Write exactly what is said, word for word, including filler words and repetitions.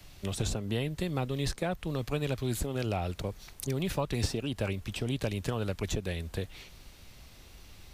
nello stesso ambiente, ma ad ogni scatto uno prende la posizione dell'altro e ogni foto è inserita, rimpicciolita all'interno della precedente.